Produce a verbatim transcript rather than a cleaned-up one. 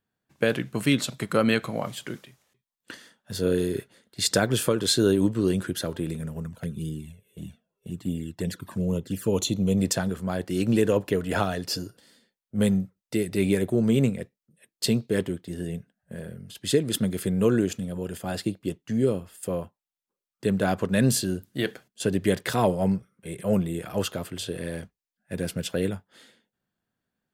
bæredygtig profil, som kan gøre mere konkurrencedygtig. Altså de stakkels folk, der sidder i udbud- og indkøbsafdelingerne rundt omkring i, i, i de danske kommuner, de får tit en venlig tanke for mig, at det er ikke en let opgave, de har altid. Men det, det giver da god mening at, at tænke bæredygtighed ind. Specielt hvis man kan finde nulløsninger, hvor det faktisk ikke bliver dyrere for dem, der er på den anden side. Yep. Så det bliver et krav om ordentlig afskaffelse af, af deres materialer.